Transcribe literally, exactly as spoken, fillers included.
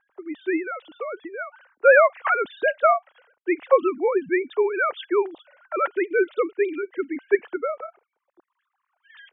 We see in our society now, they are kind of set up because of what is being taught in our schools, and I think there's some things that could be fixed about that.